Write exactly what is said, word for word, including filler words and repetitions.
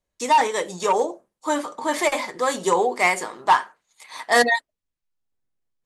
提到一个油会会费很多油该怎么办？呃，